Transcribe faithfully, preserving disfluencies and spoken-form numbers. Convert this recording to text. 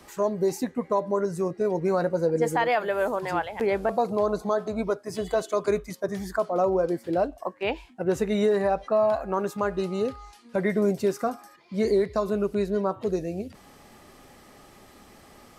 From basic to top models जो होते हैं वो भी हमारे पास अवेलेबल सारे अवेलेबल होने वाले हैं। हमारे पास नॉन स्मार्ट टीवी बत्तीस इंच का स्टॉक करीब तीस पैंतीस इंच का पड़ा हुआ है अभी फिलहाल। ओके, अब जैसे कि ये है आपका नॉन स्मार्ट टीवी है थर्टी टू इंचेस का, ये एट थाउजेंड रुपीज में हम आपको दे देंगे।